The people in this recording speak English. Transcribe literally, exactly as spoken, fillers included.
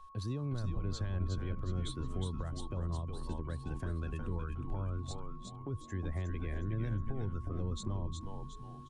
As the young man put his hand to the uppermost of the four brass bell knobs to the right of the fan-lighted door, he paused, withdrew the hand again, and then pulled at the lowest knob.